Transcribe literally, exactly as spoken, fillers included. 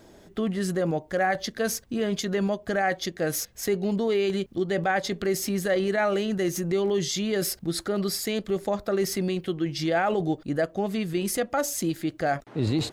atitudes democráticas e antidemocráticas. Segundo ele, o debate precisa ir além das ideologias, buscando sempre o fortalecimento do diálogo e da convivência pacífica. Existe